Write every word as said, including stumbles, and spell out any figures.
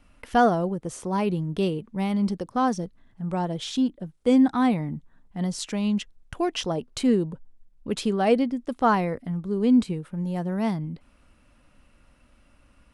A fellow with a sliding gait ran into the closet and brought a sheet of thin iron and a strange torch-like tube, which he lighted at the fire and blew into from the other end.